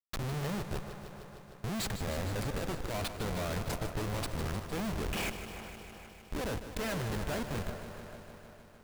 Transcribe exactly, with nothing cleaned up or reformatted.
So we know that these guys hasn't ever crossed their mind that they must learn English. What a damning indictment.